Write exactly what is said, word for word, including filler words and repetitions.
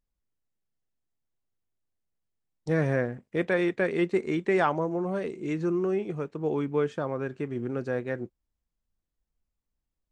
হ্যাঁ, হ্যাঁ। এটা এটা এই যে এইটাই আমার মনে হয় এইজন্যই হয়তোবা ওই বয়সে আমাদেরকে বিভিন্ন জায়গায়